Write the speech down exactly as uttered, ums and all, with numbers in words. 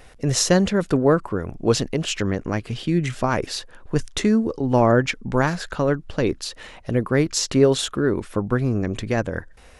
In the center of the workroom was an instrument like a huge vise, with two large brass-colored plates and a great steel screw for bringing them together.